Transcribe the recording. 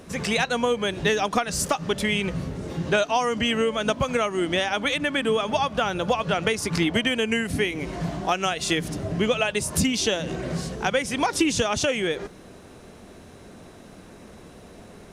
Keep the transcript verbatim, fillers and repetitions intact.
Basically, at the moment, I'm kind of stuck between the R and B room and the Bhangra room, yeah, and we're in the middle. And what I've done, what I've done, basically, we're doing a new thing on night shift. We got like this T-shirt, and basically my T-shirt, I'll show you it.